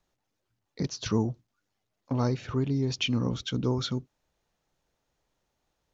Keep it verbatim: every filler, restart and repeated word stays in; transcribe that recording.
It's true. Life really is generous to those who